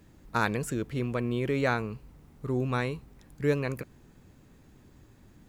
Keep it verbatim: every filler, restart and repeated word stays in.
อ่านหนังสือพิมพ์วันนี้หรือยังรู้ไหมเรื่องนั้น